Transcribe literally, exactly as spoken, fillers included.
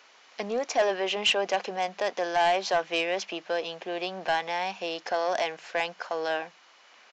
A new television show documented the lives of various people, including Bana Haykal and Frank Collor.